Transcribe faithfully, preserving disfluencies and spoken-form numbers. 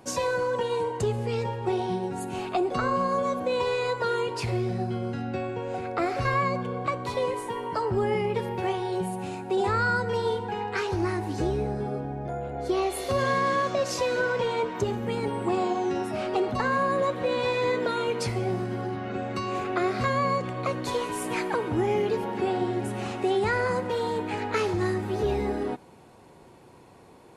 shown in different ways, and all of them are true. A hug, a kiss, a word of praise, they all mean I love you. Yes, love is shown in different ways, and all of them are true. A hug, a kiss, a word of praise, they all mean I love you.